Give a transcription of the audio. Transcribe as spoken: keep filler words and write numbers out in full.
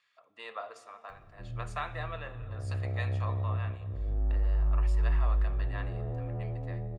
دي بقى لسه ما اتعلمتهاش، بس عندي أمل إن الصيف الجاي إن شاء الله يعني آآ أروح سباحة وأكمّل يعني التمرين بتاعي.